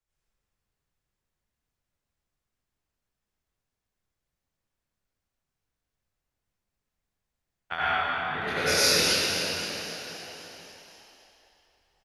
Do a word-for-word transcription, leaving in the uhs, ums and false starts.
Les classiques.